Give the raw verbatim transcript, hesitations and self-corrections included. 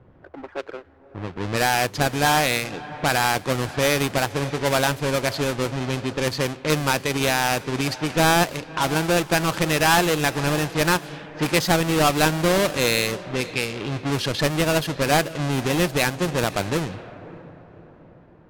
con vosotros. Bueno, primera charla eh, para conocer y para hacer un poco balance de lo que ha sido dos mil veintitrés en, en materia turística. Eh, hablando del plano general, en la Comunidad Valenciana sí que se ha venido hablando eh, de que incluso se han llegado a superar niveles de antes de la pandemia.